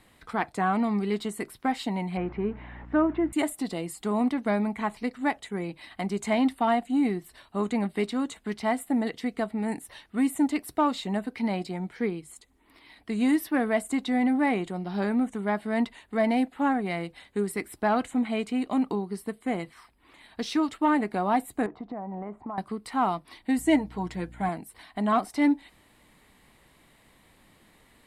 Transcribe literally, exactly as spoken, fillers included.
Crackdown on religious expression in Haiti, soldiers yesterday stormed a Roman Catholic rectory and detained five youths, holding a vigil to protest the military government's recent expulsion of a Canadian priest. The youths were arrested during a raid on the home of the Reverend René Poirier, who was expelled from Haiti on August the fifth. A short while ago, I spoke to journalist Michael Tarr, who's in Port-au-Prince, and asked him